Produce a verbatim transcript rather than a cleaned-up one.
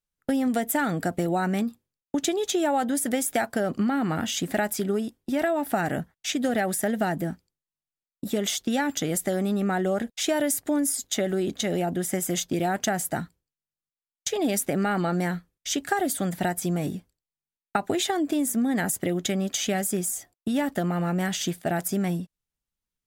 îi învăța încă pe oameni, ucenicii i-au adus vestea că mama și frații lui erau afară și doreau să-l vadă. El știa ce este în inima lor și a răspuns celui ce îi adusese știrea aceasta: Cine este mama mea și care sunt frații mei? Apoi și-a întins mâna spre ucenici și a zis: Iată mama mea și frații mei.